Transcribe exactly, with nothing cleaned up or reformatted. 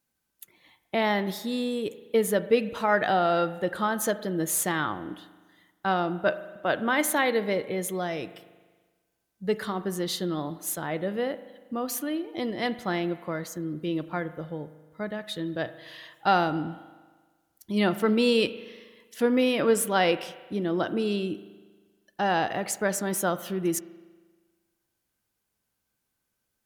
And he is a big part of the concept and the sound. Um, but but my side of it is like the compositional side of it mostly, and, and playing, of course, and being a part of the whole production. But um, you know, for me, for me, it was like, you know, let me uh, express myself through these